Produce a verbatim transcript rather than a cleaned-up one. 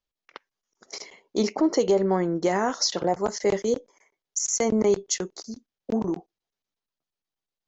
Il compte également une gare sur la voie ferrée Seinäjoki–Oulu.